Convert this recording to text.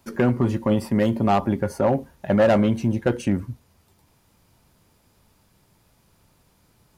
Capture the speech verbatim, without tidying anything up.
campos de conhecimento na aplicação é meramente indicativo.